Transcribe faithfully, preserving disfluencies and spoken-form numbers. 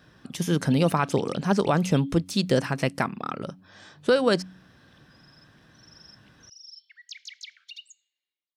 就是可能又发作了，他是完全不记得他在干嘛了。所以我也